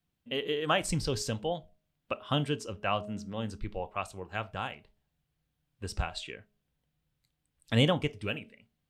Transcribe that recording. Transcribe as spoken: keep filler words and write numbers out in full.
It, it might seem so simple, but hundreds of thousands, millions of people across the world have died this past year. And they don't get to do anything.